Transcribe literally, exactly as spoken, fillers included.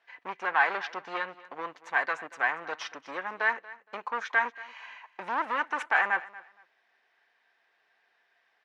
Mittlerweile studieren rund zweitausendzweihundert Studierende in Kufstein. Wie wird es bei einer